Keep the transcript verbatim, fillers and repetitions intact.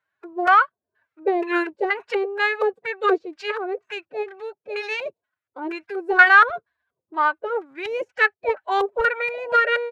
वा, बिहारच्या चेन्नई वचपी बशीची हांवें तिकेट बूक केली आनी तूं जाणा, म्हाका वीस टक्के ऑफर मेळ्ळी मरे.